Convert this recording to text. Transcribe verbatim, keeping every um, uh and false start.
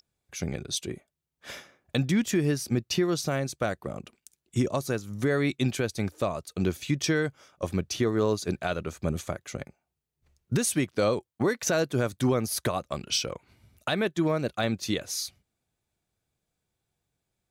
industry. And due to his material science background, he also has very interesting thoughts on the future of materials in additive manufacturing. This week, though, we're excited to have Duan Scott on the show. I met Duan at I M T S.